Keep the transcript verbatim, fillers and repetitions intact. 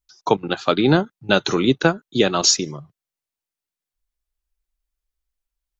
com nefelina, natrolita i analcima.